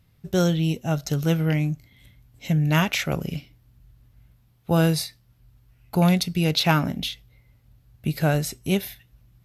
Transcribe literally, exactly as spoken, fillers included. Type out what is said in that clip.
ability of delivering him naturally was going to be a challenge, because if